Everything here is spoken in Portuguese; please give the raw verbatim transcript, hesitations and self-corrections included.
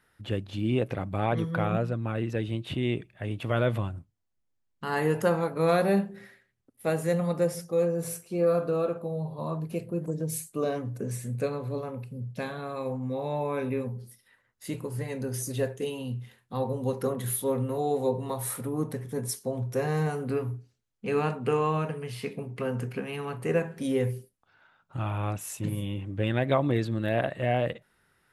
Dia a dia, trabalho, casa, Uhum. mas a gente, a gente vai levando. Ah, eu estava agora fazendo uma das coisas que eu adoro como hobby, que é cuidar das plantas. Então, eu vou lá no quintal, molho, fico vendo se já tem algum botão de flor novo, alguma fruta que está despontando. Eu adoro mexer com planta, para mim é uma terapia. Ah, sim, bem legal mesmo, né? É,